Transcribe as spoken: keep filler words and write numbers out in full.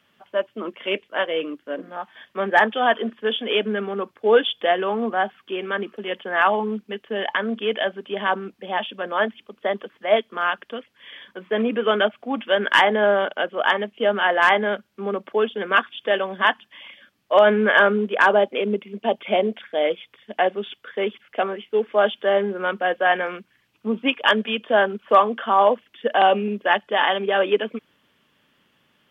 setzen und krebserregend sind. Ja. Monsanto hat inzwischen eben eine Monopolstellung, was genmanipulierte Nahrungsmittel angeht. Also die haben beherrscht über neunzig Prozent des Weltmarktes. Es ist ja nie besonders gut, wenn eine, also eine Firma alleine Monopolstellung, eine Machtstellung hat. Und ähm, die arbeiten eben mit diesem Patentrecht. Also sprich, das kann man sich so vorstellen, wenn man bei seinem Musikanbieter einen Song kauft, ähm, sagt er einem, ja, aber jedes